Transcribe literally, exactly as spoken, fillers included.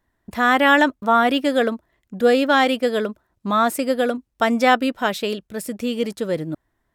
ധാരാളം വാരികകളും ദ്വൈവാരികകളും മാസികകളും പഞ്ചാബി ഭാഷയിൽ പ്രസിദ്ധീകരിച്ചുവരുന്നു.